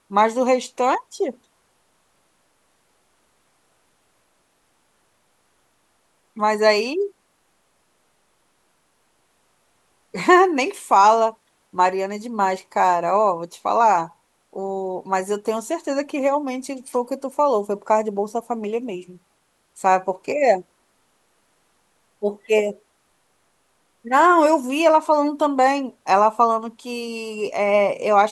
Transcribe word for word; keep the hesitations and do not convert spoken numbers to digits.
Mas o restante, mas aí nem fala. Mariana é demais, cara. Ó, vou te falar. O... Mas eu tenho certeza que realmente foi o que tu falou, foi por causa de Bolsa Família mesmo. Sabe por quê? Porque não, eu vi ela falando também. Ela falando que é, eu acho